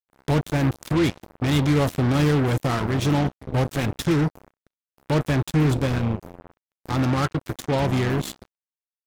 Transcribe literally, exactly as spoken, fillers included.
Boatven three. Many of you are familiar with our original Boatven two. Boatven two has been on the market for twelve years.